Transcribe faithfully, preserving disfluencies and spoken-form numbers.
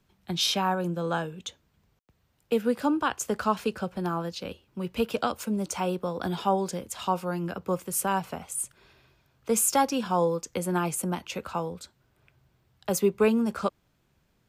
and sharing the load. If we come back to the coffee cup analogy, we pick it up from the table and hold it hovering above the surface. This steady hold is an isometric hold. As we bring the cup